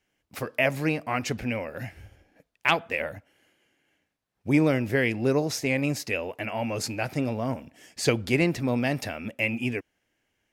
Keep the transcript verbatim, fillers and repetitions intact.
for every entrepreneur out there, we learn very little standing still and almost nothing alone. So get into momentum and either